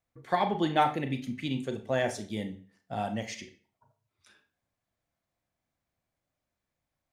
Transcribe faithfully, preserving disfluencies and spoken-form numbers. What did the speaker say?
probably not going to be competing for the playoffs again uh, next year.